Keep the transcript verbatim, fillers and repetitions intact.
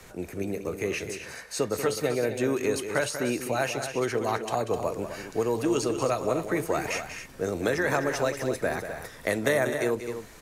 in convenient locations. So the first thing I'm going to do is press the flash exposure lock toggle button. What it'll do is it'll put out one pre-flash, it'll measure how much light comes back, and then it'll